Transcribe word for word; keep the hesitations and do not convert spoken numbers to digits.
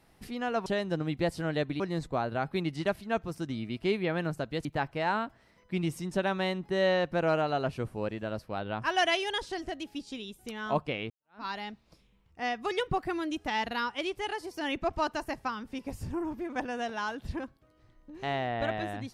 Fino alla vicenda non mi piacciono le abilità. Voglio in squadra, quindi gira fino al posto di Ivy, che Ivy a me non sta piacendo che ha. Quindi sinceramente per ora la lascio fuori dalla squadra. Allora io ho una scelta difficilissima. Ok. Fare. Eh, voglio un Pokémon di terra. E di terra ci sono i Hippopotas e Fanfi, che sono uno più bello dell'altro. Eh. Però penso di